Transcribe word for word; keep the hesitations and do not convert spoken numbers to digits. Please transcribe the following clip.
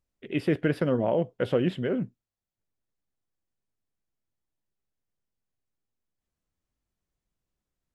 Esse é experiência normal? É só isso mesmo?